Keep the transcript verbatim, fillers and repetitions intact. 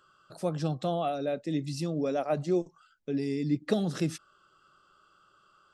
Chaque fois que j'entends à la télévision ou à la radio les, les camps de réfugiés,